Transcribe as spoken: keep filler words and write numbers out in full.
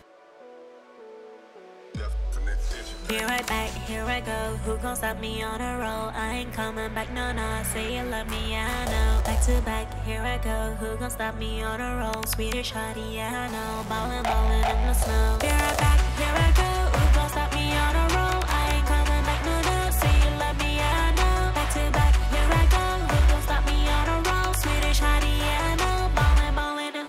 Be right back, here I go. Who gon' stop me on a roll? I ain't coming back, no, no. Say you love me, yeah, I know. Back to back, here I go. Who gon' stop me on a roll? Swedish hottie, yeah, I know. Ballin', ballin' in the snow. Be right back, here I go. Who gon' stop me on a roll? I ain't coming back, no, no. Say you love me, yeah, I know. Back to back, here I go. Who gon' stop me on a roll? Swedish hottie, yeah, I know. Ballin', ballin' in